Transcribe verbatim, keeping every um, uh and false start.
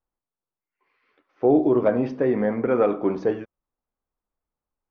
Fou organista i membre del Consell de Guerra.